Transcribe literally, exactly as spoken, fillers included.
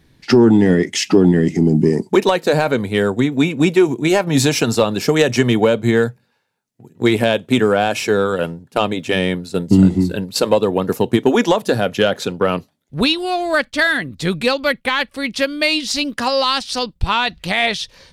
Extraordinary, extraordinary human being. We'd like to have him here. We we we do. We have musicians on the show. We had Jimmy Webb here. We had Peter Asher and Tommy James and, mm-hmm. and, and some other wonderful people. We'd love to have Jackson Browne. We will return to Gilbert Gottfried's amazing, colossal podcast